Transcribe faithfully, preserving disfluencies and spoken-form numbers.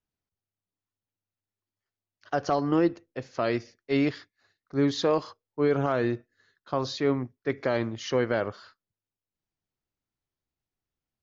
Atalnwyd effaith eich glywsoch hwyrhau calsiwm degain sioe ferch.